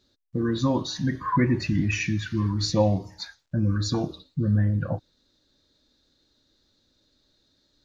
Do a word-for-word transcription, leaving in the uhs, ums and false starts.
The resort's liquidity issues were resolved and the resort remained operational.